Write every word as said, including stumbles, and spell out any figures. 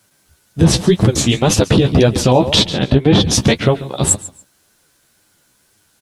This frequency must appear in the absorption and emission spectrum of